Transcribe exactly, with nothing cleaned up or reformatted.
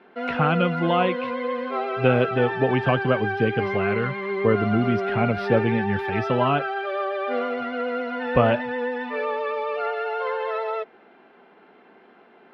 kind of like the, the what we talked about with Jacob's Ladder, where the movie's kind of shoving it in your face a lot. But